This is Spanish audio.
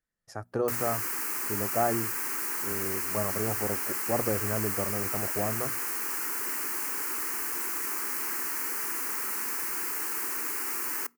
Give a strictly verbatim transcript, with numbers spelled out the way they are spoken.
desastrosa de local. Eh, bueno, perdimos por cu- cuarto de final del torneo que estamos jugando.